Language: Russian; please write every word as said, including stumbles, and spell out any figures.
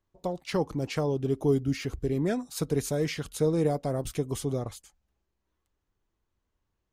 толчок началу далеко идущих перемен, сотрясающих целый ряд арабских государств.